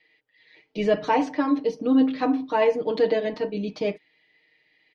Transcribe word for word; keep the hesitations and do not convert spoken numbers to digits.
Dieser Preiskampf ist nur mit Kampfpreisen unter der Rentabilität.